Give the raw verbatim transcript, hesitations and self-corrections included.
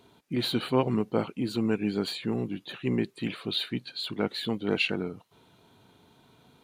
Il se forme par isomérisation du triméthylphosphite sous l'action de la chaleur.